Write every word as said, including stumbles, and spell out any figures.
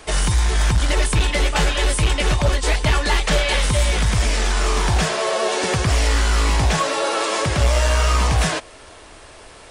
You never seen anybody ever seen nigga hold the track down like this.